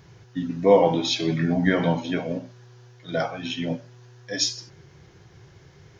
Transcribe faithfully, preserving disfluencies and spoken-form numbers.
Il borde sur une longueur d'environ la région est.